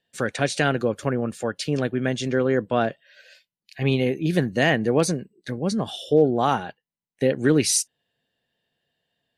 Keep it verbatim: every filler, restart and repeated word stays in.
for a touchdown to go up twenty-one fourteen, like we mentioned earlier. But I mean, it, even then, there wasn't there wasn't a whole lot that really